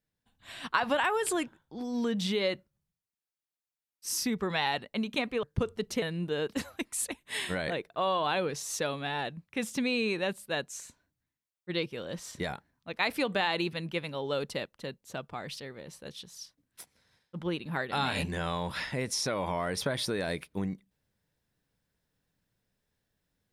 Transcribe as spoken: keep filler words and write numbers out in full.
I, but I was like legit super mad, and you can't be like put the tin the like right like oh I was so mad, because to me that's that's ridiculous. Yeah, like I feel bad even giving a low tip to subpar service. That's just a bleeding heart in me. I know, it's so hard, especially like when